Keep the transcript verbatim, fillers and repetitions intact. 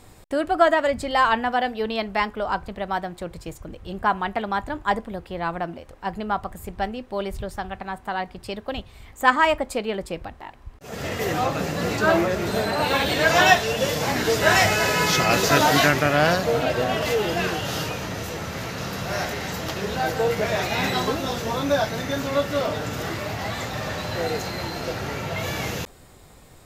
తూర్పుగోదావరి జిల్లా అన్నవరం యూనియన్ బ్యాంకులో అగ్ని ప్రమాదం చోటు చేసుకుంది. ఇంకా మంటలు మాత్రం అదుపులోకి రావడం లేదు. అగ్నిమాపక సిబ్బంది, పోలీసులు సంఘటనా స్థలానికి చేరుకుని సహాయక చర్యలు చేపట్టారు.